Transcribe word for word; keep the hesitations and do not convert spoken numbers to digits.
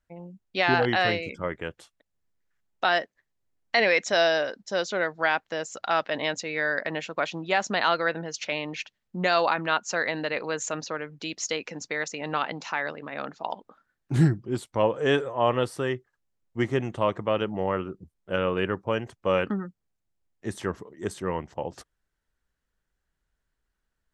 Yeah, Who are you trying I, to target? But anyway, to to sort of wrap this up and answer your initial question, yes, my algorithm has changed. No, I'm not certain that it was some sort of deep state conspiracy and not entirely my own fault. It's probably it, honestly, we can talk about it more at a later point, but mm-hmm. it's your it's your own fault.